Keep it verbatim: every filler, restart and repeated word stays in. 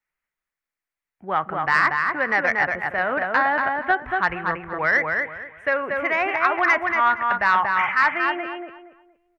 Welcome, Welcome back, back to another, to another episode, episode of the Potty, Potty Report. Report. So, so today, today I want to talk about, about having